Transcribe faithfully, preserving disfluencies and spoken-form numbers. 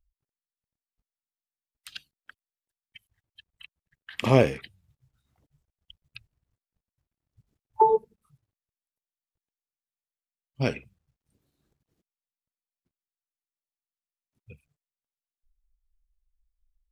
はい。はい。